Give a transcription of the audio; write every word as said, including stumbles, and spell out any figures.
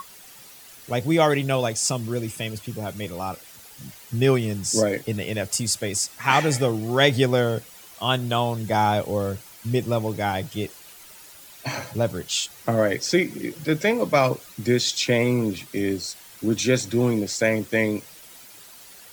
Like we already know, like some really famous people have made a lot of millions right. in the N F T space. How does the regular unknown guy or mid-level guy get leverage? All right. See, the thing about this change is we're just doing the same thing